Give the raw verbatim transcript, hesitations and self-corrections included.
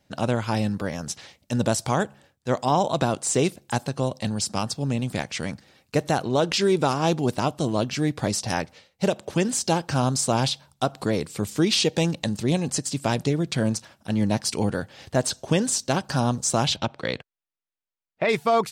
and other high-end brands. And the best part? They're all about safe, ethical, and responsible manufacturing. Get that luxury vibe without the luxury price tag. Hit up quince.com slash upgrade for free shipping and three sixty-five day returns on your next order. That's quince.com slash upgrade. Hey, folks,